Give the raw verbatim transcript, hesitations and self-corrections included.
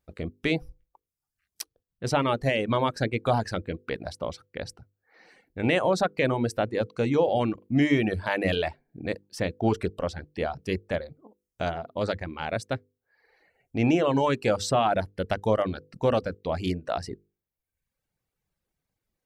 ja sanoo, että hei, mä maksankin kahdeksankymmentä tästä osakkeesta. Ja ne osakkeenomistajat, jotka jo on myynyt hänelle ne, se kuusikymmentä prosenttia Twitterin ää, osakemäärästä, niin niillä on oikeus saada tätä korotettua hintaa sit.